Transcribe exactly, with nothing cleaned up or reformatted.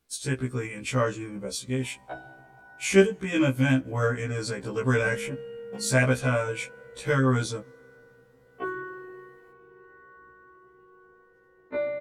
is typically in charge of the investigation. Should it be an event where it is a deliberate action, sabotage, terrorism,